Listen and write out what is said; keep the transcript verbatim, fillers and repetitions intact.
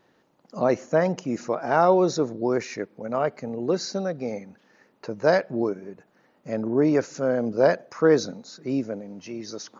I thank you for hours of worship when I can listen again to that word and reaffirm that presence even in Jesus Christ.